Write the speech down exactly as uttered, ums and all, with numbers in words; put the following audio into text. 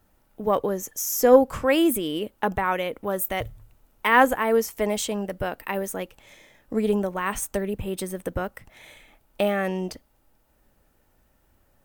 what was so crazy about it was that as I was finishing the book, I was like reading the last thirty pages of the book, and